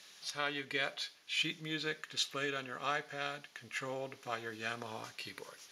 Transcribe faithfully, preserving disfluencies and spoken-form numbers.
It's how you get sheet music displayed on your iPad, controlled by your Yamaha keyboard.